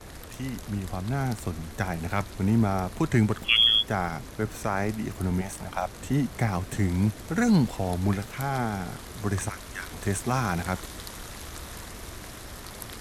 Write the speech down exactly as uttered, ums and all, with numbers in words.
ที่มีความน่าสนใจนะครับวันนี้มาพูดถึงบทจากเว็บไซต์ The Economist นะครับที่กล่าวถึงเรื่องของมูลค่าบริษัทอย่าง Tesla นะครับ